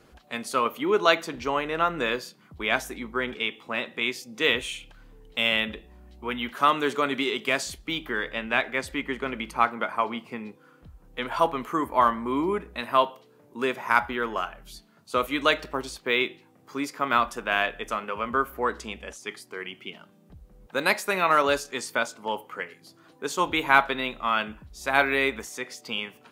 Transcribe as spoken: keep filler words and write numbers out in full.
And so if you would like to join in on this, we ask that you bring a plant-based dish, and when you come, there's going to be a guest speaker, and that guest speaker is going to be talking about how we can help improve our mood and help live happier lives. So if you'd like to participate, please come out to that. It's on November fourteenth at six thirty p m The next thing on our list is Festival of Praise. This will be happening on Saturday the sixteenth